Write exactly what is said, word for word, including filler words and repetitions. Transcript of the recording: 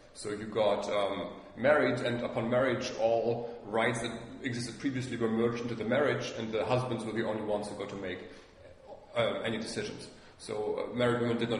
So you got um, married, and upon marriage, all rights that existed previously were merged into the marriage, and the husbands were the only ones who got to make uh, any decisions. So uh, married women did not